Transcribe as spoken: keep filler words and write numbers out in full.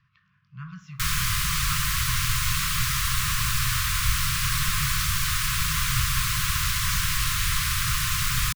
Numbers you